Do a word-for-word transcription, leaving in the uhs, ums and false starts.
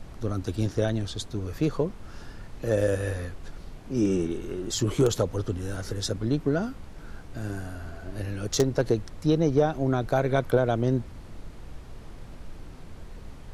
Durante quince años estuve fijo eh, y surgió esta oportunidad de hacer esa película eh, en el ochenta, que tiene ya una carga claramente